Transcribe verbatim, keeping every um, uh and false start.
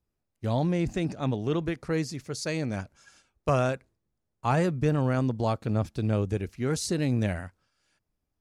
Y'all may think I'm a little bit crazy for saying that, but I have been around the block enough to know that if you're sitting there